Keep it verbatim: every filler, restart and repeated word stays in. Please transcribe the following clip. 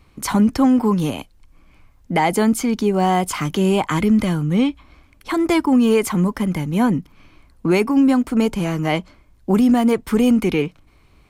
전통공예, 나전칠기와 자개의 아름다움을 현대공예에 접목한다면 외국 명품에 대항할 우리만의 브랜드를